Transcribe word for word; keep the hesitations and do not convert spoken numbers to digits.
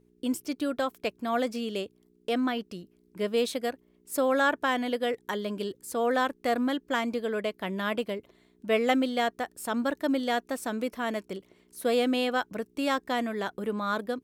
institute of ടെക്നോളജിയിലെ (M I T) ഗവേഷകർ solar പാനലുകൾ അല്ലെങ്കിൽ സോളാർ തെർമൽ പ്ലാന്റുകളുടെ കണ്ണാടികൾ വെള്ളമില്ലാത്ത, സമ്പർക്കമില്ലാത്ത സംവിധാനത്തിൽ സ്വയമേവ വൃത്തിയാക്കാനുള്ള ഒരു മാർഗ്ഗം